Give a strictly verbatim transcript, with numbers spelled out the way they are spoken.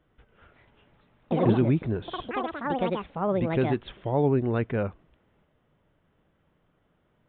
is a weakness. Because it's following because like a... it's following like a...